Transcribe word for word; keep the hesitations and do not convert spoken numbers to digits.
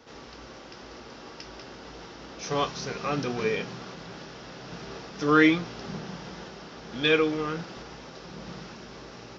trunks and underwear. Three, middle one,